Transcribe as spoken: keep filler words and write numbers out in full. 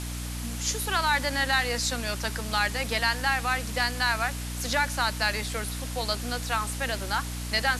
Şu sıralarda neler yaşanıyor takımlarda? Gelenler var, gidenler var. Sıcak saatler yaşıyoruz futbol adına, transfer adına. Neden